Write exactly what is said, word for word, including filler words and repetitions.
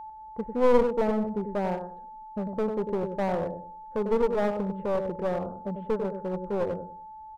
The fuel flames be fast, and closer to a fire, for little rocking chair to draw, and shiver for the poor.